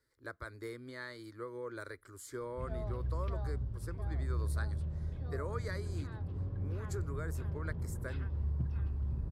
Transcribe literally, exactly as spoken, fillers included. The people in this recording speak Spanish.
la pandemia y luego la reclusión y luego todo lo que pues, hemos vivido dos años. Pero hoy hay muchos lugares en Puebla que están